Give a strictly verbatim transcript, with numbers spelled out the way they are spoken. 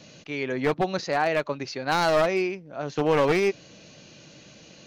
Tranquilo, yo pongo ese aire acondicionado ahí, subo los beats.